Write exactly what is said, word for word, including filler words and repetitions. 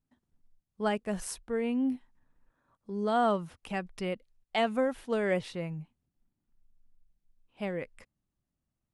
Like a spring, love kept it ever flourishing. Herrick.